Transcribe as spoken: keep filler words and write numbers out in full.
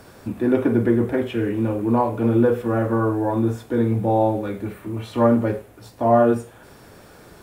They look at the bigger picture. You know, we're not gonna live forever. We're on this spinning ball. Like we're surrounded by stars.